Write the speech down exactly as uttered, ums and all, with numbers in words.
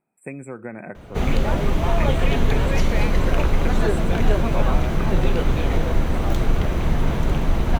things are going to occur.